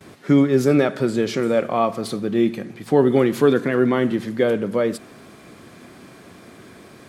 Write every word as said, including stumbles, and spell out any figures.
who is in that position or that office of the deacon. Before we go any further, can I remind you, if you've got a device,